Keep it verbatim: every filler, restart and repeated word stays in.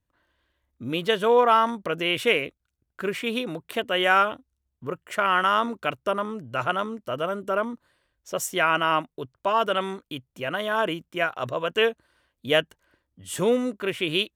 मिजज़ोरम्प्रदेशे कृषिः मुख्यतया वृक्षाणां कर्तनं दहनं तदनन्तरं सस्यानाम् उत्पादनम् इत्यनया रीत्या अभवत् यत् झूम्कृषिः इति